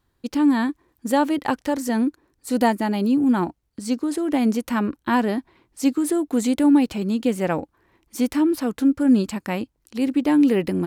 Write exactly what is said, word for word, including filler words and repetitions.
बिथाङा जावेद अख्तरजों जुदा जानायनि उनाव जिगुजौ दाइनजिथाम आरो जिगुजौ गुजिद' मायथाइनि गेजेराव जिथाम सावथुनफोरनि थाखाय लिरबिदां लिरदोंमोन।